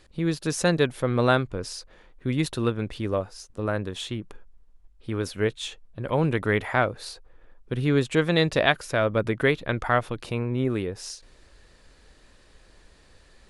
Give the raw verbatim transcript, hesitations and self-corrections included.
He was descended from Melampus, who used to live in Pylos, the land of sheep. He was rich and owned a great house, but he was driven into exile by the great and powerful king Neleus.